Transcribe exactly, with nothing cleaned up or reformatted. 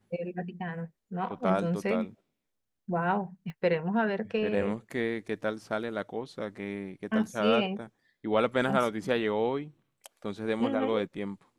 del Vaticano, ¿no? Total, Entonces, total. wow, esperemos a ver qué, Esperemos que, qué tal sale la cosa, qué, qué tal se así es, adapta. Igual apenas la así. noticia llegó hoy, entonces démosle algo Ujú. de tiempo.